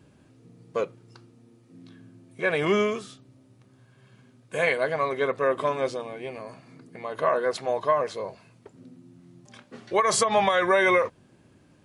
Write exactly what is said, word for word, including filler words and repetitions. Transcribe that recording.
But you got any Uzus? Dang it, I can only get a pair of congas in a, you know, in my car. I got a small car, so. What are some of my regular